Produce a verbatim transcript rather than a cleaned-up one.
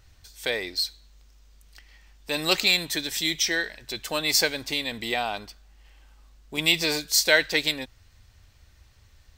phase. Then looking to the future, to twenty seventeen and beyond, we need to start taking